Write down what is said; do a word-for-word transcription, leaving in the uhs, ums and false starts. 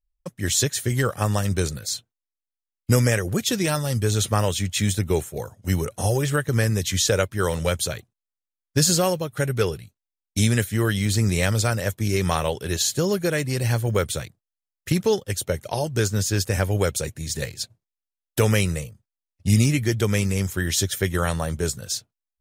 up your six-figure online business. No matter which of the online business models you choose to go for, we would always recommend that you set up your own website. This is all about credibility. Even if you are using the Amazon F B A model, it is still a good idea to have a website. People expect all businesses to have a website these days. Domain name. You need a good domain name for your six-figure online business.